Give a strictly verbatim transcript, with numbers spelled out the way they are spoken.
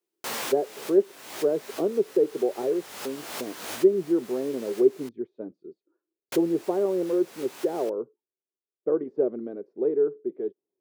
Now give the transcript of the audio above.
That crisp, fresh, unmistakable Irish Spring scent zings your brain and awakens your senses. So when you finally emerge from the shower, thirty-seven minutes later, because